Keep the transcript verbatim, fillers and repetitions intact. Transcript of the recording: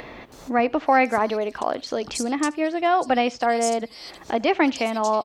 right before I graduated college, so like two and a half years ago, but I started a different channel